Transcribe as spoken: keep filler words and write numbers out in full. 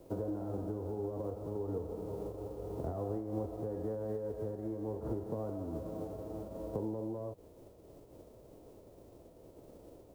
عبده ورسوله عظيم السجايا كريم الخصال صلى الله